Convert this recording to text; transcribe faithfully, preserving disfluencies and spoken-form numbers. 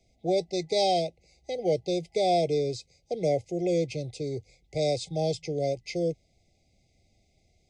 what they got, and what they've got is enough religion to pass muster at church.